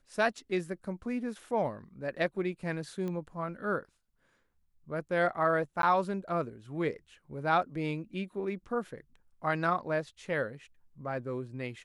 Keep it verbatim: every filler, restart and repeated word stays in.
Such is the completest form that equity can assume upon earth. But there are a thousand others which, without being equally perfect, are not less cherished by those nations.